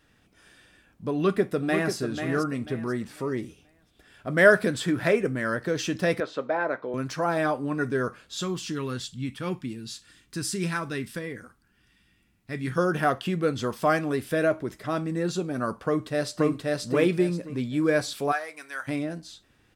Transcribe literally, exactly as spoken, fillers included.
But look at the masses at the yearning the to breathe free. Americans who hate America should take a sabbatical and try out one of their socialist utopias to see how they fare. Have you heard how Cubans are finally fed up with communism and are protesting, protesting waving protesting. the U S flag in their hands?